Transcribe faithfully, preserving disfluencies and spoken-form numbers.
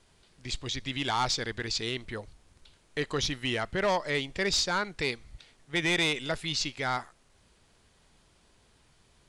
dispositivi laser per esempio e così via. Però è interessante vedere la fisica